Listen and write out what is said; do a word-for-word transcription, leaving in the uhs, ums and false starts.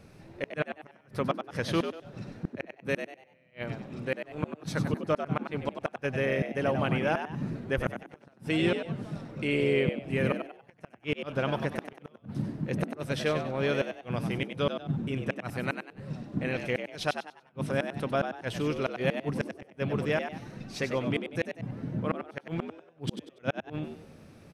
era nuestro Papa Jesús, de, de uno de los escultores más importantes de, de la humanidad, de Francisco Salcillo, y, y de aquí, ¿no? Tenemos que estar viendo esta procesión, como digo, de reconocimiento internacional, en el que gracias a la cofradía de nuestro Padre Jesús, la ciudad de Murcia, de Murcia se convierte, bueno, en un museo, ¿verdad? Un,